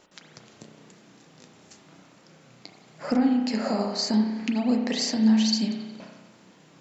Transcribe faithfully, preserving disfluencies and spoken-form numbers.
хроники хаоса новый персонаж зи